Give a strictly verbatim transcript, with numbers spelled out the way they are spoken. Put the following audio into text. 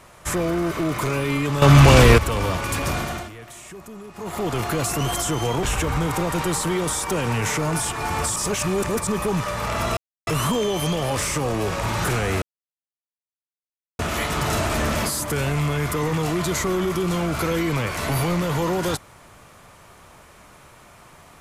Шоу «Україна має талант». Якщо ти не проходив кастинг цього року, щоб не втратити свій останній шанс, стань учасником головного шоу країни. Стань найталановитішою людиною України. Винагорода